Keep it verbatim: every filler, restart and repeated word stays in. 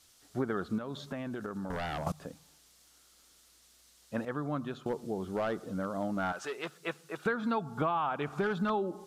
where there is no standard of morality, and everyone just what was right in their own eyes. If, if, if there's no God, if there's no